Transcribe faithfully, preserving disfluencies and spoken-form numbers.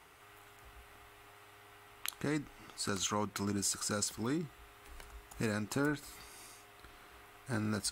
Okay, it says road deleted successfully. Hit enter, and let's